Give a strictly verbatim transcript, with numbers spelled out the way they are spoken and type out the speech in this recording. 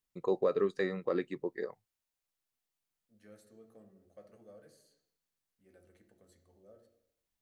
cinco cuatro, ¿usted en cuál equipo quedó? Yo estuve con cuatro jugadores y el otro equipo con cinco jugadores.